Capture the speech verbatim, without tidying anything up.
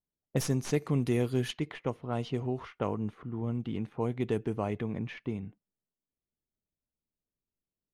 Es sind sekundäre, stickstoffreiche Hochstaudenfluren, die infolge der Beweidung entstehen.